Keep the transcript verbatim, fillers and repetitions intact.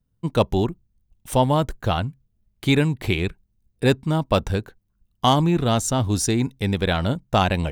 കപൂർ, ഫവാദ് ഖാൻ, കിരൺ ഖേർ, രത്ന പഥക്, ആമിർ റാസ ഹുസൈൻ എന്നിവരാണ് താരങ്ങൾ.